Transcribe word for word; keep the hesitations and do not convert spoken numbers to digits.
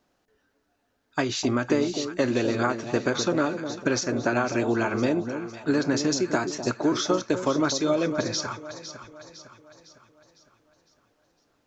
Així mateix, el delegat de personal presentarà regularment les necessitats de cursos de formació a l'empresa.